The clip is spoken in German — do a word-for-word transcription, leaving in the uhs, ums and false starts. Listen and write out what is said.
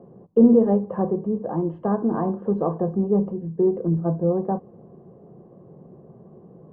Indirekt hatte dies einen starken Einfluss auf das negative Bild unserer Bürger.